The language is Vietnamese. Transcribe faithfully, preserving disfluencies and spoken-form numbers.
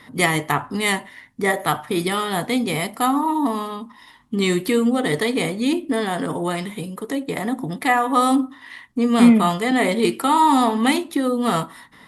Dài tập nha. Dài tập thì do là tác giả có ờ, nhiều chương quá để tác giả viết nên là độ hoàn thiện của tác giả nó cũng cao hơn, nhưng Ừ. mà còn cái này thì có mấy chương à,